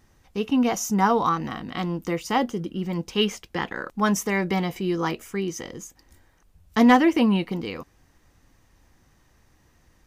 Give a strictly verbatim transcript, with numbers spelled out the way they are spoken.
They can get snow on them, and they're said to even taste better once there have been a few light freezes. Another thing you can do,